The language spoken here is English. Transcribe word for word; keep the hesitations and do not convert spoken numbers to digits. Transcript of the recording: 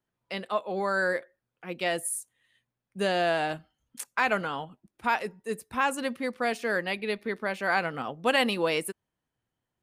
And or I guess the I don't know. Po- it's positive peer pressure or negative peer pressure. I don't know. But anyways,